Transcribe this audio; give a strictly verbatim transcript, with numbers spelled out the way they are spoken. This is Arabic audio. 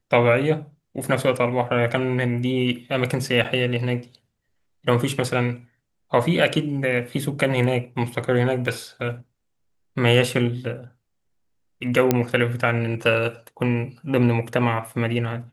طبيعية، وفي نفس الوقت على البحر، كان من دي أماكن سياحية اللي هناك دي. لو مفيش مثلا، هو في أكيد في سكان هناك مستقر هناك، بس ما هياش ال- الجو مختلف بتاع إن أنت تكون ضمن مجتمع في مدينة عادي.